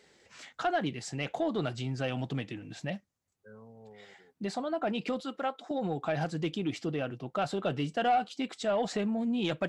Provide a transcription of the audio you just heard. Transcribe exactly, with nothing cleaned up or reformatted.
かなりですね、高度な人材を求めてるんですね。で、その中に共通プラットフォームを開発できる人であるとか、それからデジタルアーキテクチャを専門にやっぱり